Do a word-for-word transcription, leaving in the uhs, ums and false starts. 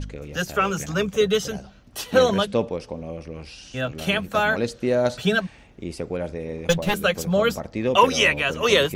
This round is limited edition. Esto pues con los, los you know, campfire, molestias peanut, y secuelas de, de jugadores like s'mores. Partido, oh yeah, guys. Oh yeah.